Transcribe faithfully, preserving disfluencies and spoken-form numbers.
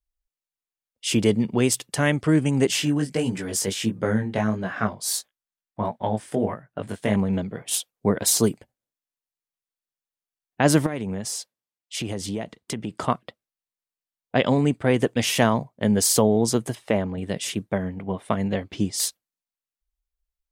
She didn't waste time proving that she was dangerous as she burned down the house, while all four of the family members were asleep. As of writing this, she has yet to be caught. I only pray that Michelle and the souls of the family that she burned will find their peace.